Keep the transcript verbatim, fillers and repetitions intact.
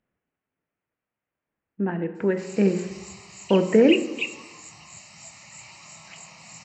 Vale, pues es hotel,